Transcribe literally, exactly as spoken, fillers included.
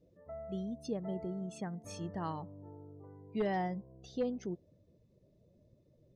李姐妹的意向祈祷，愿天主